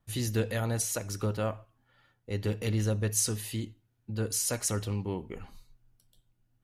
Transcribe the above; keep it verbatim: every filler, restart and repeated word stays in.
Fils de Ernest Saxe-Gotha et de Elisabeth Sophie de Saxe-Altenbourg.